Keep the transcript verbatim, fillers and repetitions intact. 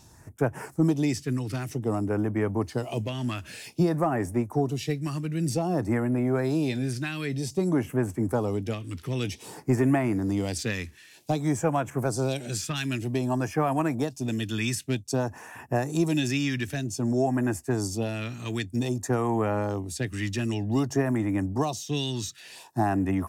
For Middle East and North Africa under Libya butcher Obama. He advised the court of Sheikh Mohammed bin Zayed here in the U A E and is now a distinguished visiting fellow at Dartmouth College. He's in Maine in the U S A. Thank you so much, Professor Simon, for being on the show. I want to get to the Middle East, but uh, uh, even as E U defence and war ministers uh, are with NATO, uh, Secretary General Rutte meeting in Brussels, and the